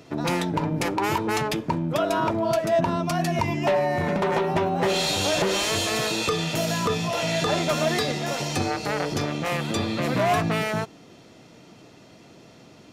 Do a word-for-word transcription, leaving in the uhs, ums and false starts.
Con la pollera amarilla. Ahí, compañero.